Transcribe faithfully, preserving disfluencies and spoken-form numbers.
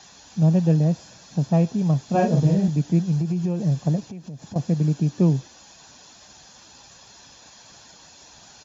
Nonetheless, society must strike a balance between individual and collective responsibility too.